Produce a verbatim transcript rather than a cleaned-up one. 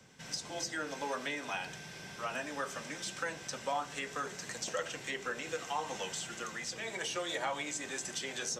Schools here in the Lower Mainland run anywhere from newsprint to bond paper to construction paper and even envelopes through their reason. I'm going to show you how easy it is to change this